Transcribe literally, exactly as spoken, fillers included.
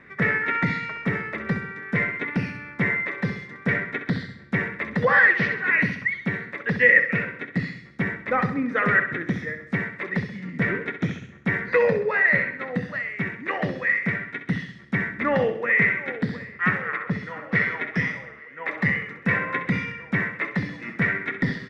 Why should I speak for the devil? That means I represent for the evil. No way, no way, no way, no way, no way, uh-huh. no way, no way, no way.